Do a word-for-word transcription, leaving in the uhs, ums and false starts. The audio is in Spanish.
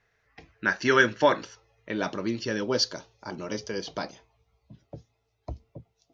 Nació en Fonz, en la provincia de Huesca, al noreste de España.